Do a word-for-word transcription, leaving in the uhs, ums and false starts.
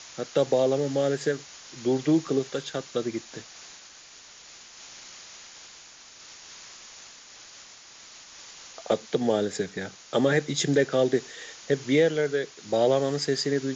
Hatta bağlama maalesef durduğu kılıfta çatladı gitti. Attım maalesef ya. Ama hep içimde kaldı. Hep bir yerlerde bağlamanın sesini duydum.